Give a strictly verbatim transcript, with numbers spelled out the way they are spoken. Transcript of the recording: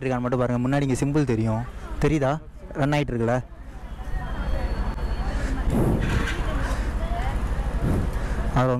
இருக்கான்னு மட்டும் பாருங்கள். முன்னாடி இங்கே சிம்பிள் தெரியும், தெரியுதா? ரன் ஆகிட்டு இருக்குல்ல. அது